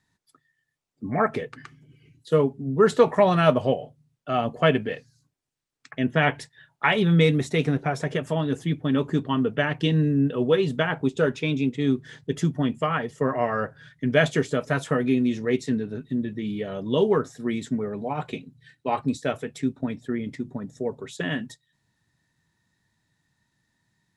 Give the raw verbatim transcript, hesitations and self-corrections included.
Market. So we're still crawling out of the hole uh, quite a bit. In fact, I even made a mistake in the past. I kept following the three point oh coupon, but back in a ways back, we started changing to the two point five for our investor stuff. That's why we're getting these rates into the into the uh, lower threes when we were locking, locking stuff at two point three and two point four percent.